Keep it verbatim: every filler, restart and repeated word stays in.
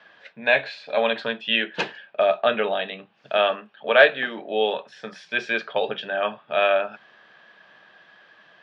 Next, I want to explain to you uh, underlining. Um, what I do, well, since this is college now, uh,